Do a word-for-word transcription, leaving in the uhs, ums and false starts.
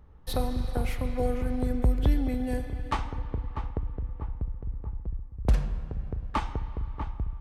Сам прошу, Боже, не буди меня.